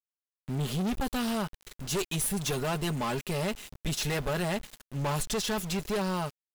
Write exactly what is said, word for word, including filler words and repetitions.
मिगी निं पता हा जे इस जगह दे मालकै पिछले ब'रै मास्टर शेफ जित्तेआ हा।